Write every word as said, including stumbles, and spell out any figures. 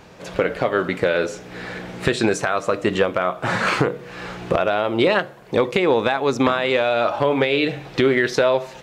to put a cover because fish in this house like to jump out. But um, yeah, okay, well that was my uh, homemade do-it-yourself